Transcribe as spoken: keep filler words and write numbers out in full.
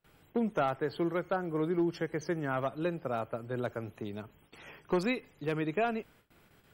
puntate sul rettangolo di luce che segnava l'entrata della cantina. Così gli americani